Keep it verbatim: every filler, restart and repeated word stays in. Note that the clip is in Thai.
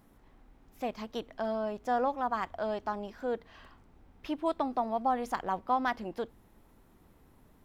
เศรษฐกิจเอ่ยเจอโรคระบาดเอ่ยตอนนี้คือพี่พูดตรงๆว่าบริษัทเราก็มาถึงจุด